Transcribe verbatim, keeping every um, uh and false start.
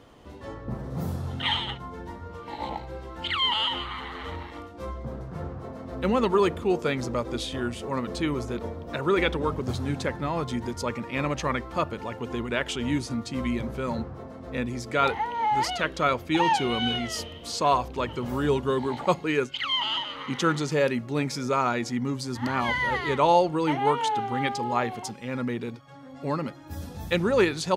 And one of the really cool things about this year's ornament too is that I really got to work with this new technology that's like an animatronic puppet, like what they would actually use in T V and film. And he's got this tactile feel to him that he's soft, like the real Grogu probably is. He turns his head, he blinks his eyes, he moves his mouth. It all really works to bring it to life. It's an animated ornament. And really, it just helps